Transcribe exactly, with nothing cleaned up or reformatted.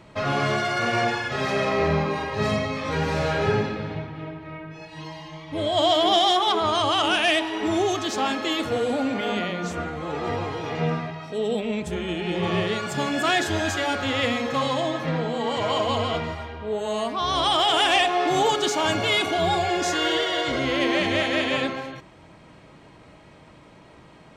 我爱五指山的红棉树，红军曾在树下点篝火。我爱五指山的红石岩。